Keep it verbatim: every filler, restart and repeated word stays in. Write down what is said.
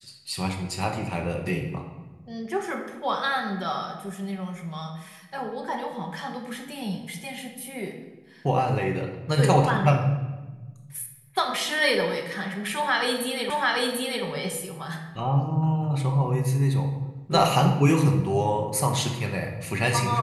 喜欢什么其他题材的电影吗？嗯，就是破案的，就是那种什么，哎，我感觉我好像看的都不是电影，是电视剧，破案类的？那你对，看过破案类的，《唐探》吗？丧尸类的我也看，什么《生化危机》那种，《生化危机》那种我也喜欢。啊，《生化危机》那种。那对，韩国有很多丧尸片嘞，《釜山行》